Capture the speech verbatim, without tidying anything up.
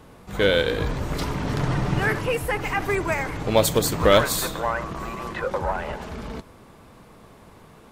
Okay. There are K-Sec everywhere. What am I supposed to press?